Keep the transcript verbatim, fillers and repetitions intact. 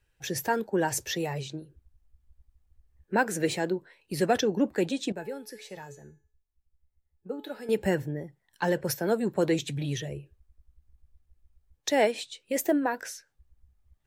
przystanku Las Przyjaźni. Max wysiadł i zobaczył grupkę dzieci bawiących się razem. Był trochę niepewny, ale postanowił podejść bliżej. Cześć, jestem Max.